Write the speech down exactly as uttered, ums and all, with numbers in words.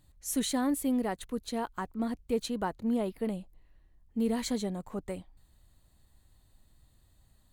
सुशांत सिंग राजपूतच्या आत्महत्येची बातमी ऐकणे निराशाजनक होते.